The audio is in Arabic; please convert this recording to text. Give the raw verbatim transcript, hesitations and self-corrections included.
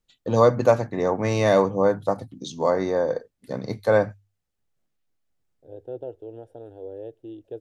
الهوايات بتاعتك اليومية أو الهوايات بتاعتك الأسبوعية، يعني إيه الكلام؟ آه، تقدر تقول مثلا هواياتي